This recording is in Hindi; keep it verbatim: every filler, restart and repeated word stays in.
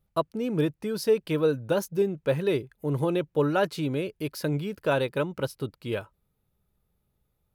अपनी मृत्यु से केवल दस दिन पहले उन्होंने पोल्लाची में एक संगीत कार्यक्रम प्रस्तुत किया।